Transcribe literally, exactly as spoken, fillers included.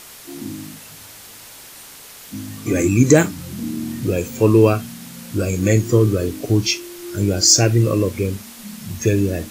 You are a leader, you are a follower, you are a mentor, you are a coach, and you are serving all of them very well.